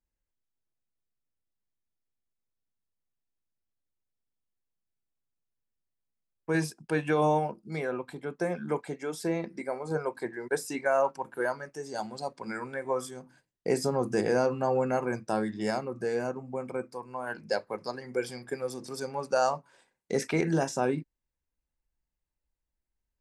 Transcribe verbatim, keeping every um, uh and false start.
Pues, pues yo, mira, lo que yo te, lo que yo sé, digamos, en lo que yo he investigado, porque obviamente si vamos a poner un negocio, esto nos debe dar una buena rentabilidad, nos debe dar un buen retorno de, de acuerdo a la inversión que nosotros hemos dado, es que las